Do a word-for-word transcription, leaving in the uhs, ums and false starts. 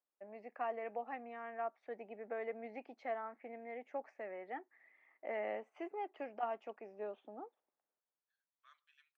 Müzikalleri, Bohemian Rhapsody gibi böyle müzik içeren filmleri çok severim. Ee, siz ne tür daha çok izliyorsunuz?